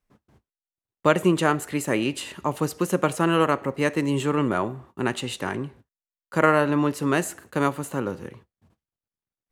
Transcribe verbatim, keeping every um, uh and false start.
Părți din ce am scris aici au fost puse persoanelor apropiate din jurul meu în acești ani, cărora le mulțumesc că mi-au fost alături.